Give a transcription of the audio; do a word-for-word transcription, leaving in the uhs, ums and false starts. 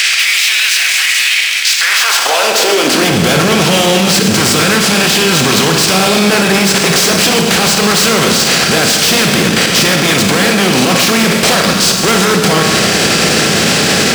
Spacious everything. Spacious one, two, and three bedroom homes, designer finishes, resort-style amenities, exceptional customer service. That's Champion. Champion's brand new luxury apartments, River Park.